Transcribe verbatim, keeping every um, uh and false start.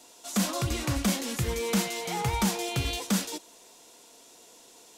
So you can say